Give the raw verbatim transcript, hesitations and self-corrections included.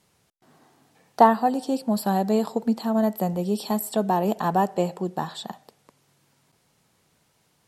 در حالی که یک مصاحبه خوب میتواند زندگی کسی را برای ابد بهبود بخشد.